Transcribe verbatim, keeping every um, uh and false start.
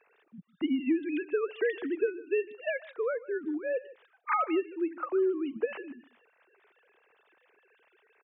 He's using this illustration because this next collector's win obviously clearly bends.